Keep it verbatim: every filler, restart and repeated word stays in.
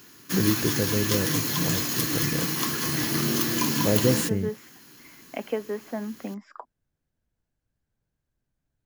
Felipe também não é muito mais, tá ligado? Mas assim. É que às vezes você não tem escolha.